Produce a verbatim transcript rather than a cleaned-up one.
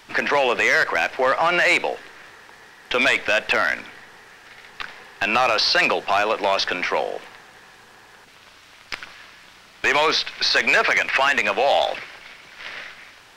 control of the aircraft were unable to make that turn. And not a single pilot lost control. The most significant finding of all